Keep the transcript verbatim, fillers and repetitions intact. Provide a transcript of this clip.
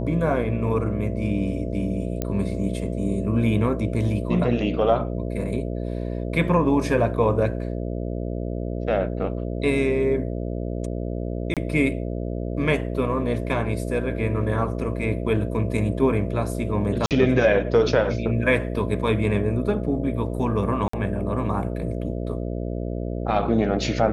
Bobina enorme di, di, come si dice, di rullino, di Di pellicola, pellicola? ok, che produce la Kodak Certo. e, e che mettono nel canister, che non è altro che quel contenitore in plastica o Il metallo, cilindretto, il certo. cilindretto che poi viene venduto al pubblico con il loro nome, la loro marca, il tutto. Ah, quindi non ci fanno